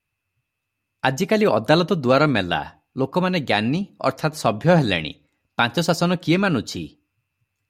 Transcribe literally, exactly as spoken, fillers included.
ଆଜିକାଲି ଅଦାଲତ ଦୁଆର ମେଲା, ଲୋକମାନେ ଜ୍ଞାନୀ ଅର୍ଥାତ୍ ସଭ୍ୟ ହେଲେଣି, ପାଞ୍ଚ ଶାସନ କିଏ ମାନୁଛି?